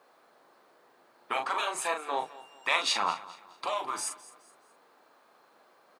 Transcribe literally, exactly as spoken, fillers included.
ろくばん線の電車は東武